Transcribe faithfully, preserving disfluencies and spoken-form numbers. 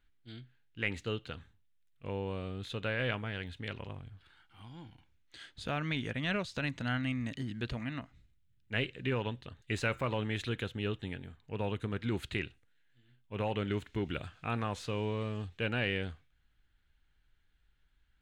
mm. längst ute. Och, så det är armering som gäller där. Ja. Ah. Så armeringen rostar inte när den är inne i betongen då? Nej, det gör det inte. I så fall har de misslyckats med gjutningen ju. Och då har det kommit luft till. Mm. Och då har du en luftbubbla. Annars så, den är